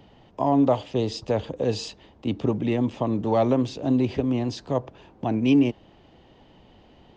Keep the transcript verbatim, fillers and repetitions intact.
aandag vestig is die probleem van dwelms in die gemeenskap, maar nie net